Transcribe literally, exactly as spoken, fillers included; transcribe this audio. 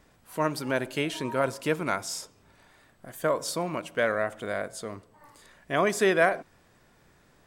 forms of medication God has given us. I felt so much better after that. So I only say that